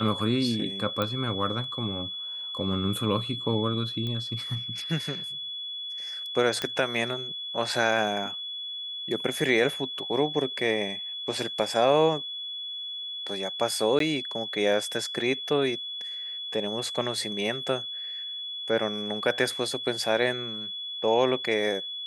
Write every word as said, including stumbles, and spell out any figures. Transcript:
A lo mejor y Sí. capaz si me guardan como, como en un zoológico o algo así, así. Pero es que también, un- o sea, yo preferiría el futuro porque pues el pasado pues ya pasó y como que ya está escrito y tenemos conocimiento, pero nunca te has puesto a pensar en todo lo que